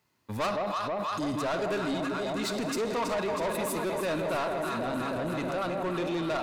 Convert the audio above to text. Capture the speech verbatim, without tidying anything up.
ವಾಹ್, ಈ ಜಾಗದಲ್ಲಿ ಇಷ್ಟು ಚೇತೋಹಾರಿ ಕಾಫಿ ಸಿಗುತ್ತೆ ಅಂತ ನಾನು ಖಂಡಿತ ಅನ್ಕೊಂಡಿರ್ಲಿಲ್ಲ.